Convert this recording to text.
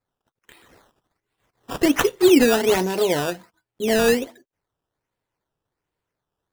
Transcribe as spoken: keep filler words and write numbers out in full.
Beth yw unrhyw arian ar ôl, neu